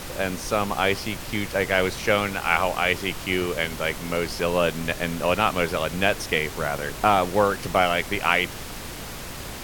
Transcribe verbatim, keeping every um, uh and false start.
and some I C Q, like I was shown how I C Q and like Mozilla and, and oh not Mozilla, Netscape rather, uh, worked by like the I